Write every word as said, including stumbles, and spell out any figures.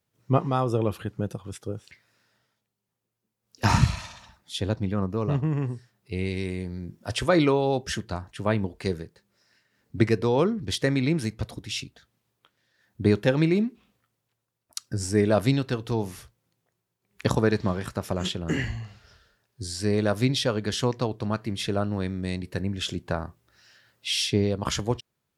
מה, מה עוזר להפחית מתח וסטרס? שאלת מיליון הדולר. התשובה היא לא פשוטה, התשובה היא מורכבת. בגדול, בשתי מילים זה התפתחות אישית. ביותר מילים, זה להבין יותר טוב איך עובדת מערכת ההפעלה שלנו. זה להבין שהרגשות האוטומטיים שלנו הם ניתנים לשליטה, שהמחשבות